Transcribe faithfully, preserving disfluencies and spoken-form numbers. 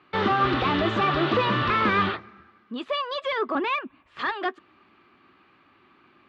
にせんにじゅうごねんさんがつ